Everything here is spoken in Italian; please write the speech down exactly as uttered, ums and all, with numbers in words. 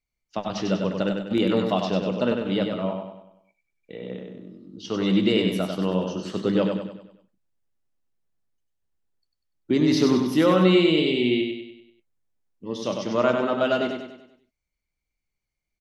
facili da portare via, non facili da portare via, però eh, sono in evidenza, sono sotto gli occhi. Quindi soluzioni, non so, ci vorrebbe una bella